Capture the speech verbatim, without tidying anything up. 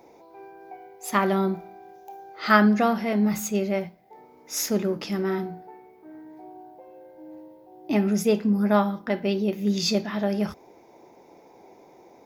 سلام همراه مسیر سلوک من. امروز یک مراقبه ویژه برای